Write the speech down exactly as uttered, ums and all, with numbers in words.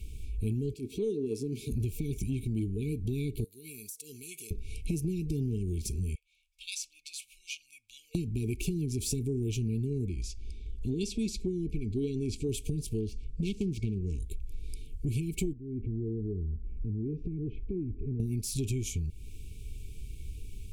And multipluralism, the fact that you can be white, black, or green and still make it, has not done well recently, possibly disproportionately blown up by the killings of several racial minorities. Unless we square up and agree on these first principles, nothing's going to work. We have to agree to rule of law and reestablish faith in our institution.